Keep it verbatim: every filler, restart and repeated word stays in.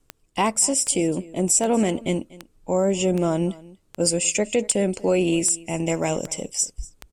Access to and settlement in Oranjemund was restricted to employees and their relatives.